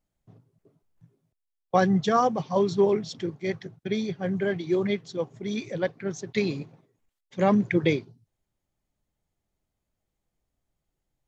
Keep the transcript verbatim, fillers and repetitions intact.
Punjab households to get three hundred units of free electricity from today.